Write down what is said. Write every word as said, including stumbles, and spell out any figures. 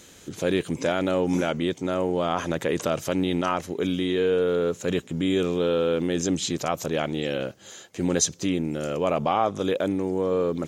الفريق متاعنا وملاعبيتنا واحنا كإطار فني نعرفوا اللي فريق كبير ما يلزمش يتعثر يعني في مناسبتين ورا بعض، لأنه ما